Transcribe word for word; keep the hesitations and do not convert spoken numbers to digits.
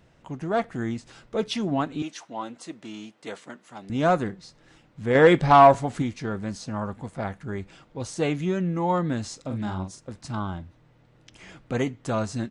directories, but you want each one to be different from the others. Very powerful feature of Instant Article Factory, will save you enormous amounts of time. But it doesn't